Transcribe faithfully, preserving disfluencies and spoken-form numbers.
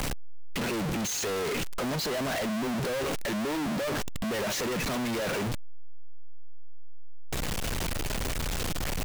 que dice, ¿cómo se llama? El Bulldog, el Bulldog de la serie Tom y Jerry.